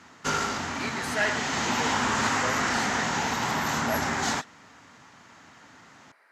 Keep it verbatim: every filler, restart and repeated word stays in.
He decided to